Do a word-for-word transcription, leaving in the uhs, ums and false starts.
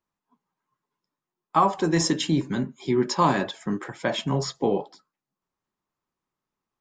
After this achievement he retired from professional sport.